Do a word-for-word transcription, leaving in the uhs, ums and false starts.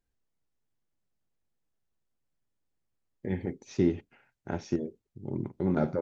Efe- Sí, así es. Un, un dato